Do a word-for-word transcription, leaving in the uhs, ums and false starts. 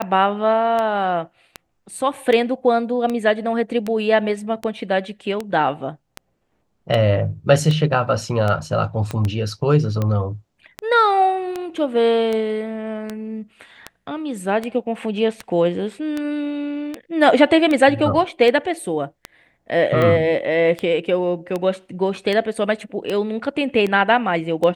acabava sofrendo quando a amizade não retribuía a mesma quantidade que eu dava. É, mas você chegava assim a, sei lá, confundir as coisas ou não? Não, deixa eu ver. Amizade que eu confundi as coisas. Hum, não, já teve amizade que eu Não. gostei da pessoa. Hum, É, é, é, que, que eu, que eu gos- gostei da pessoa, mas tipo, eu nunca tentei nada a mais. Eu